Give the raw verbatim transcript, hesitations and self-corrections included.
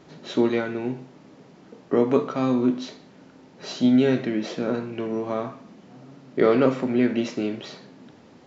Soliano Robet Carr Woods Senior and Theresa Noronha YOU Are not familiar with These Names